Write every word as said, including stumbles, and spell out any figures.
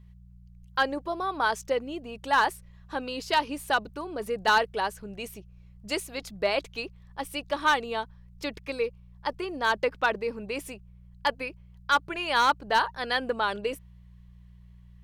ਅਨੁਪਮਾ ਮਾਸਟਰਨੀ ਦੀ class ਹਮੇਸ਼ਾ ਹੀ ਸਭ ਤੋਂ ਮਜ਼ੇਦਾਰ ਕਲਾਸ ਹੁੰਦੀ ਸੀ ਜਿਸ ਵਿੱਚ ਬੈਠ ਕੇ ਅਸੀਂ ਕਹਾਣੀਆਂ, ਚੁਟਕਲੇ ਅਤੇ ਨਾਟਕ ਪੜ੍ਹਦੇ ਹੁੰਦੇ ਸੀ ਅਤੇ ਆਪਣੇ ਆਪ ਦਾ ਆਨੰਦ ਮਾਣਦੇ।